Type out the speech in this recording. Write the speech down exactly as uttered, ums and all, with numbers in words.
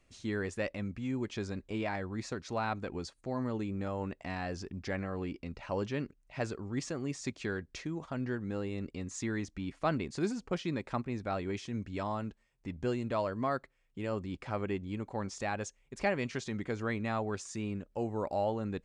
here is that Imbue, which is an A I research lab that was formerly known as Generally Intelligent, has recently secured two hundred million dollars in Series B funding. So this is pushing the company's valuation beyond the billion dollar mark, you know, the coveted unicorn status. It's kind of interesting because right now we're seeing overall in the